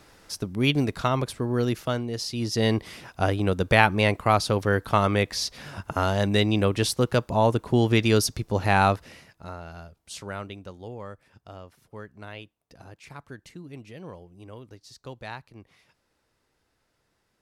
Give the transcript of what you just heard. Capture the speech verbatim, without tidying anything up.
The reading the comics were really fun this season. Uh, you know, the Batman crossover comics, uh, and then you know just look up all the cool videos that people have uh, surrounding the lore of Fortnite uh, Chapter Two in general. You know, let's just go back and